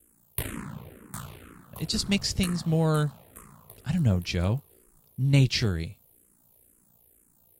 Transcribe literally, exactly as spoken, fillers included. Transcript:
It just makes things more, I don't know, Joe, nature-y.